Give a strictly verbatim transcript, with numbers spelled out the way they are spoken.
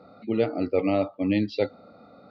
alternadas con Elsa